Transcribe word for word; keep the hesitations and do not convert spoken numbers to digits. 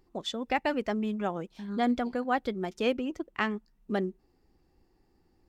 một số các cái vitamin rồi. À. Nên trong cái quá trình mà chế biến thức ăn, mình